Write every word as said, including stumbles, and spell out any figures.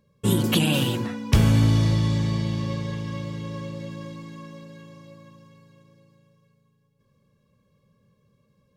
E-Game.